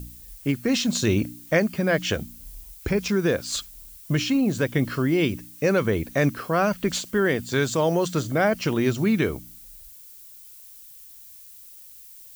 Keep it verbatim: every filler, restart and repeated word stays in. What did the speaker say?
Efficiency and connection. Picture this. Machines that can create, innovate, and craft experiences almost as naturally as we do.